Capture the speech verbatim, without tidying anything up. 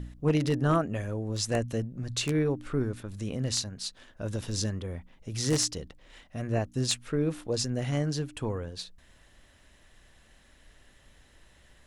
What he did not know was that the material proof of the innocence of the fazender existed, and that this proof was in the hands of Torres.